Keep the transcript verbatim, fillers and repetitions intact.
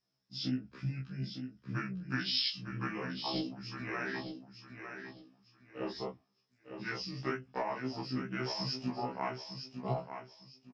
Se pipi med vis melankolsk lag. Altså, jeg synes da ikke bare, jeg synes, jeg synes, det var ret.